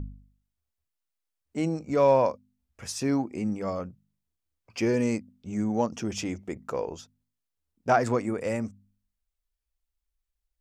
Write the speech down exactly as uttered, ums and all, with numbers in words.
In your pursuit, in your journey, you want to achieve big goals. That is what you aim for.